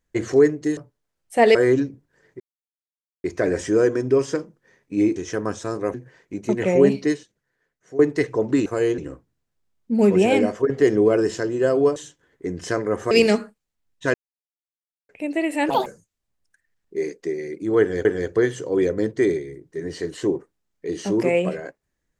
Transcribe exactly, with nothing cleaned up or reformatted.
hay fuentes. Sale. Él está en la ciudad de Mendoza y se llama San Rafael y tiene Ok, fuentes, fuentes con vino. Rafael. muy O sea, la bien. fuente en lugar de salir aguas en San Rafael Vino. sale. Qué interesante. Este, y bueno, después, después, obviamente tenés el sur. El sur Ok. para